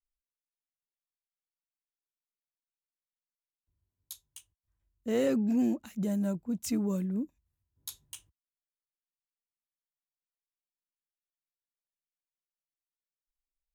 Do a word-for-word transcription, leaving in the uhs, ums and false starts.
Eégún Àjànàkú ti wọ̀lú.